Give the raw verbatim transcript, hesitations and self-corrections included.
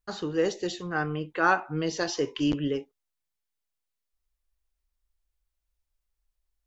sud-est és una mica més assequible.